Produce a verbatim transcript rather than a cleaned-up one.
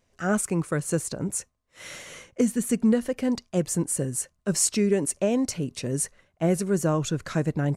asking for assistance, is the significant absences of students and teachers as a result of COVID nineteen.